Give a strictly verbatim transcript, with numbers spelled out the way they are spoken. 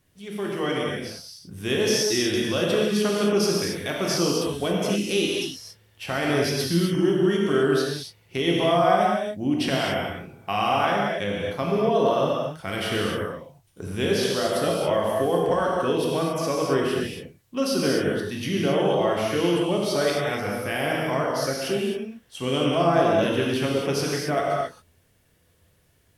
Thank you for joining us. This is Legends from the Pacific, episode twenty-eight. China's two Grim Reapers, Heibai Wuchan. I am Kamuala Kaneshiro. This wraps up our four-part Ghost Month celebration. Listeners, did you know our show's website has a fan art section? Swing on by legends from the pacific dot com.